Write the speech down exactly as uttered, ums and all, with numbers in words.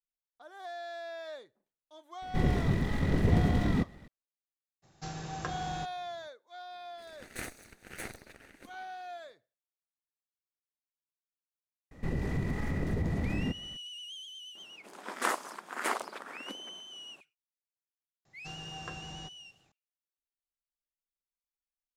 Allez! Envoie! Ouais! Ouais! Ouais!